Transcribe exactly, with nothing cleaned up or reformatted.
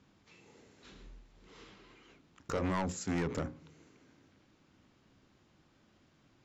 канал света